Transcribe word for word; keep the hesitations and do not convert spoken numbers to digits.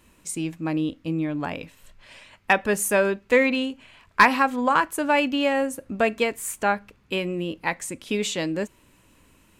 receive money in your life. Episode thirty, I have lots of ideas, but get stuck in the execution. This